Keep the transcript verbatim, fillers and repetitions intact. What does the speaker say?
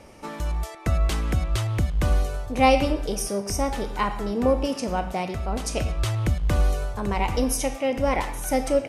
Driving એ શોખ સાથે આપની મોટી જવાબદારી પણ છે. અમારા ઇન્સ્ટ્રક્ટર દ્વારા સચોટ